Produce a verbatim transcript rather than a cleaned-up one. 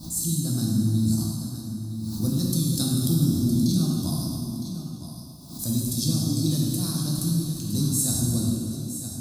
سلما منيرا والتي تنقله إلى الله، فالاتجاه إلى الكعبة ليس هو